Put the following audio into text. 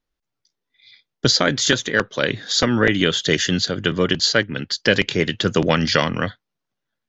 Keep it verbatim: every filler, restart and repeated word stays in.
Besides just airplay, some radio stations have devoted segments dedicated to the one genre.